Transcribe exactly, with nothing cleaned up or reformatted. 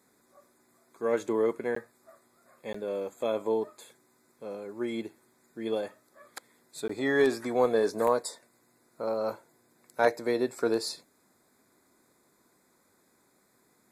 garage door opener, and a five volt uh, reed relay. So here is the one that is not uh, activated for this